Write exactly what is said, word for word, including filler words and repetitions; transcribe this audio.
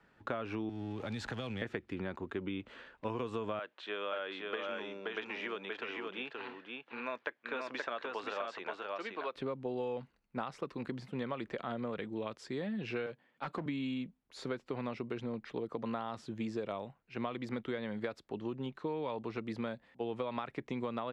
Ukážu a dneska veľmi efektívne ako keby ohrozovať aj bežný, bežný život niektorých ľudí, ľudí. No tak no, by sa na to pozeral asi. Čo by podľa teba bolo následkom, keby sme tu nemali tie á em el regulácie, že ako by svet toho nášho bežného človeka alebo nás vyzeral? Že mali by sme tu, ja neviem, viac podvodníkov, alebo že by sme bolo veľa marketingu a